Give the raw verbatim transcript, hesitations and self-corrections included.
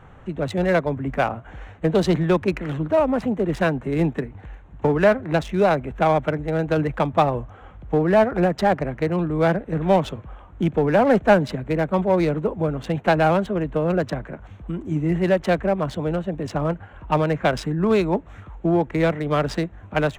La situación era complicada. Entonces, lo que resultaba más interesante entre poblar la ciudad, que estaba prácticamente al descampado, poblar la chacra, que era un lugar hermoso, y poblar la estancia, que era campo abierto, bueno, se instalaban sobre todo en la chacra. Y desde la chacra más o menos empezaban a manejarse. Luego hubo que arrimarse a la ciudad.